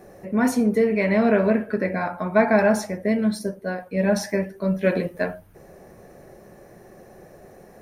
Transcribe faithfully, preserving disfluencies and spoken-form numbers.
et masintõlge neurovõrkudega on väga raskelt ennustatav ja raskelt kontrollitav.